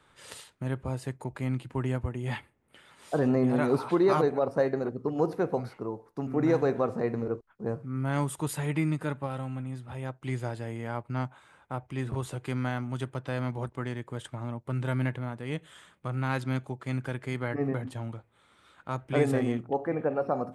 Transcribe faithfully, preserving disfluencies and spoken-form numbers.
मेरे पास एक कोकेन की पुड़िया पड़ी है। अरे नहीं नहीं यार नहीं, उस पुड़िया को एक आप। बार साइड में रखो, तुम मुझ पे फोकस करो, तुम पुड़िया को मैं एक बार साइड में रखो यार। मैं उसको साइड ही नहीं कर पा रहा हूँ मनीष भाई, आप प्लीज़ आ जाइए आप ना। आप प्लीज़ हो सके, मैं मुझे पता है मैं बहुत बड़ी रिक्वेस्ट मांग रहा हूँ, पंद्रह मिनट में आ जाइए। वरना आज मैं कोकेन करके ही बैठ नहीं बैठ नहीं, जाऊँगा। आप अरे प्लीज़ नहीं नहीं, आइए। कोकेन का नशा मत